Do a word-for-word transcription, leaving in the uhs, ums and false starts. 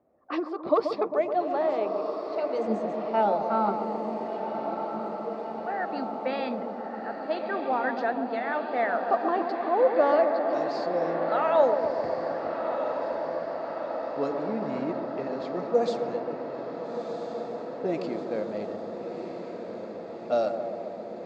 I'm supposed to break a leg. Show business is hell, huh? Where have you been? Now take your water jug and get out there. But my toe got... I said... Oh! What you need is refreshment. Thank you, fair maiden. Uh...